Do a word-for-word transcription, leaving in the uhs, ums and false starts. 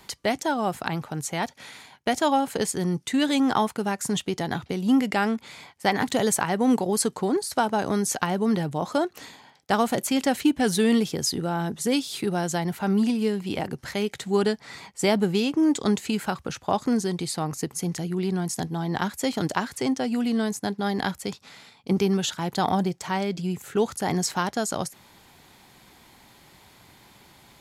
Betteroff ein Konzert. Betteroff ist in Thüringen aufgewachsen, später nach Berlin gegangen. Sein aktuelles Album Große Kunst war bei uns Album der Woche. Darauf erzählt er viel Persönliches über sich, über seine Familie, wie er geprägt wurde. Sehr bewegend und vielfach besprochen sind die Songs siebzehnten Juli neunzehnhundertneunundachtzig und achtzehnten Juli neunzehnhundertneunundachtzig. In denen beschreibt er en Detail die Flucht seines Vaters aus